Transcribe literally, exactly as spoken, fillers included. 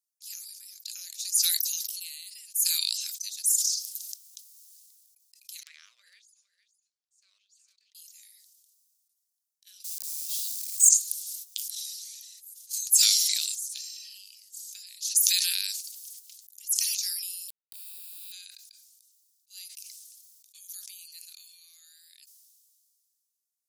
yeah, we might have to actually start clocking in, and so I'll have to just get my hours. So I'll just have to be there. Oh my gosh, always. That's how it feels. But it's just been a, it's been a journey. Uh, like, over being in the O R and